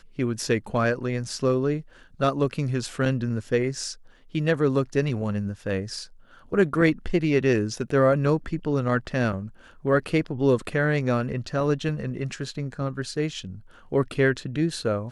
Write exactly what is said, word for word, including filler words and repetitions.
he would say quietly and slowly, not looking his friend in the face. He never looked anyone in the face. What a great pity it is that there are no people in our town who are capable of carrying on intelligent and interesting conversation, or care to do so.